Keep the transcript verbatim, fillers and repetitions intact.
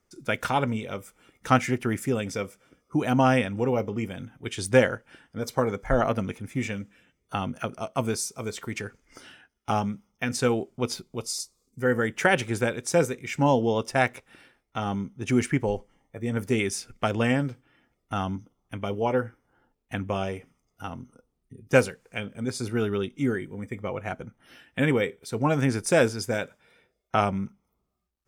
dichotomy of contradictory feelings of who am I and what do I believe in, which is there, and that's part of the para adam, the confusion um, of, of this of this creature. Um, and so what's what's very very tragic is that it says that Ishmael will attack um, the Jewish people at the end of days by land um, and by water and by um, desert, and and this is really really eerie when we think about what happened. And anyway, so one of the things it says is that um,